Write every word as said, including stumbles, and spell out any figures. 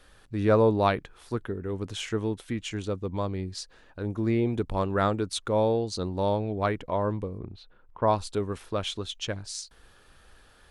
The yellow light flickered over the shriveled features of the mummies and gleamed upon rounded skulls and long white arm bones crossed over fleshless chests.